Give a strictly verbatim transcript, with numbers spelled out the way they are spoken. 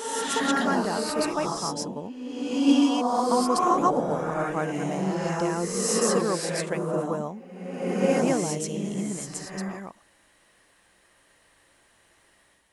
Such conduct was quite possible, almost probable on the part of a man endowed with considerable strength of will, realizing the imminence of his peril.